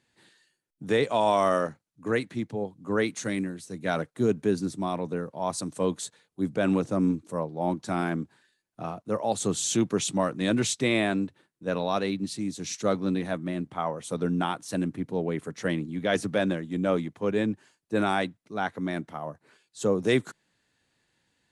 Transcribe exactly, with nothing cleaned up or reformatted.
They are great people, great trainers. They got a good business model. They're awesome folks. We've been with them for a long time. Uh, they're also super smart, and they understand that a lot of agencies are struggling to have manpower, so they're not sending people away for training. You guys have been there. You know, you put in, denied, lack of manpower. So they've